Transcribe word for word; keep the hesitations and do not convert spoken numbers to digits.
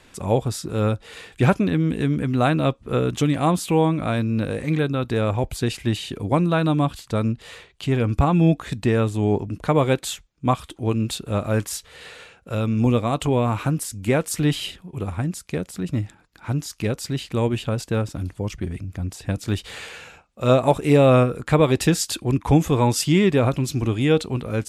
Auch. Es, äh, wir hatten im, im, im Line-Up äh, Johnny Armstrong, ein äh, Engländer, der hauptsächlich One-Liner macht, dann Kerem Pamuk, der so Kabarett macht und äh, als ähm, Moderator Hans Gerzlich oder Heinz Gerzlich, nee, Hans Gerzlich, glaube ich, heißt der, ist ein Wortspiel wegen ganz herzlich. Äh, auch eher Kabarettist und Conferencier, der hat uns moderiert und als